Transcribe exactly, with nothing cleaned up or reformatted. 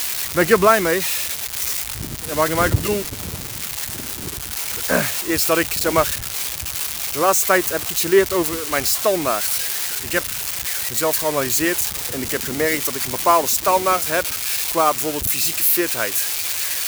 Daar ben ik heel blij mee. Ja, waar ik hem eigenlijk op doe, is dat ik, zeg maar, de laatste tijd heb ik iets geleerd over mijn standaard. Ik heb mezelf geanalyseerd en ik heb gemerkt dat ik een bepaalde standaard heb qua bijvoorbeeld fysieke fitheid.